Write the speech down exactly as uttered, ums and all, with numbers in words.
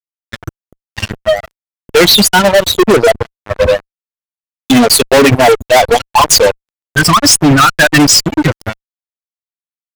there's just not a lot of studios out there, you know, supporting that, that one concept. There's honestly not that many studios.